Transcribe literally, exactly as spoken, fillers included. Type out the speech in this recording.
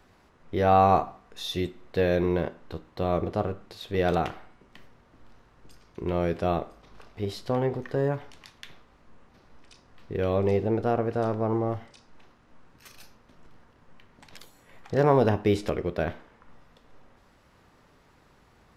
Ja sitten tota, me tarvittais vielä noita pistoolinkuteja. Joo, niitä me tarvitaan varmaan. Mitä mä voin tehdä pistoolinkuteja?